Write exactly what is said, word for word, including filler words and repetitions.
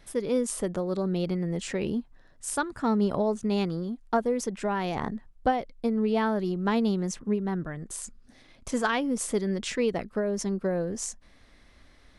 "Yes, it is," said the little maiden in the tree. "Some call me Old Nanny, others a Dryad, but in reality my name is Remembrance. 'Tis I who sit in the tree that grows and grows."